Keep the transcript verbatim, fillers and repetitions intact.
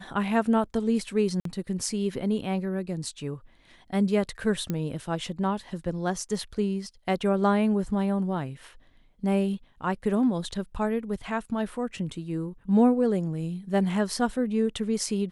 I have not the least reason to conceive any anger against you, and yet curse me if I should not have been less displeased at your lying with my own wife. Nay, I could almost have parted with half my fortune to you more willingly than have suffered you to recede